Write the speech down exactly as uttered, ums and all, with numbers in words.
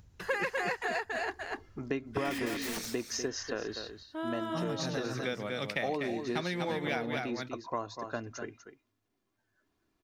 Big brothers, big sisters, mentors, oh, that's a good one. Okay, all ages, how many more we got? We got one across the country.